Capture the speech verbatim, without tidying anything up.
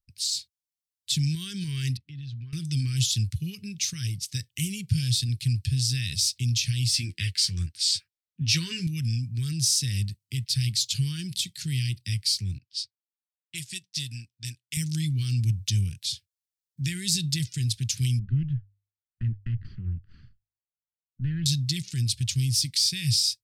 To my mind, it is one of the most important traits that any person can possess in chasing excellence. John Wooden once said, "It takes time to create excellence. If it didn't, then everyone would do it." There is a difference between good and excellence. There is a difference between success